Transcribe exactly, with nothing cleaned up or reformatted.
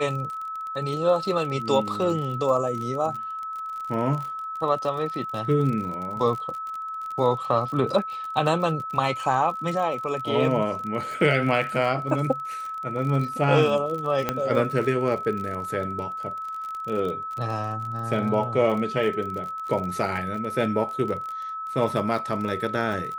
เป็นอันนี้ใช่เปล่าที่มันมีอืตัวผึ้งมตัวอะไรอย่างงี้เปล่าอ๋อถ้าว่าจำไม่ผิดนะ พึ่งเหรอ World World Craft หรือเอ้ยอันนั้นมัน Minecraft ไม่ใช่คนละอ๋อ เกม มาไมน์คราฟอันนั้น อันนั้นมันสเอร้าอง อันนั้น อันอันนั้น Minecraft เธอเรียกว่าเป็นแนวแซนด์บ็อกครับ เออ อ่แซนด์บ็อกก็าไม่ใช่เป็นแบบกล่องทรายนะมาแซนด์บ็อกคือแบบเราสามารถทำอะไรก็ได้